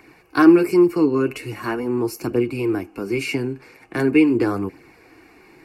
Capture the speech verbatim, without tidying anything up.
I'm looking forward to having more stability in my position and being done